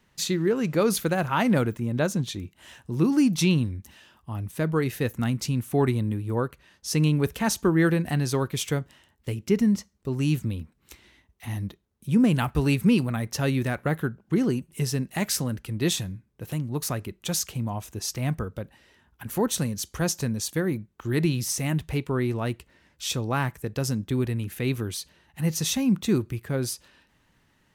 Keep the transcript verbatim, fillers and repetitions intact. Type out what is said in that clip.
She really goes for that high note at the end, doesn't she? Lulie Jean, on February fifth, nineteen forty in New York, singing with Caspar Reardon and his orchestra, They Didn't Believe Me. And you may not believe me when I tell you that record really is in excellent condition. The thing looks like it just came off the stamper, but unfortunately it's pressed in this very gritty, sandpapery-like shellac that doesn't do it any favors. And it's a shame, too, because